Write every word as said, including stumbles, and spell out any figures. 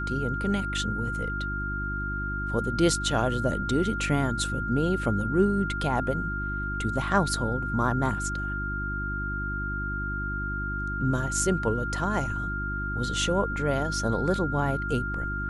duty in connection with it. For the discharge of that duty transferred me from the rude cabin to the household of my master. My simple attire was a short dress and a little white apron.